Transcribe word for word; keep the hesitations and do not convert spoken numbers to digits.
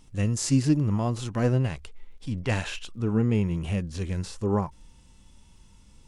Then, seizing the monster by the neck, he dashed the remaining heads against the rock.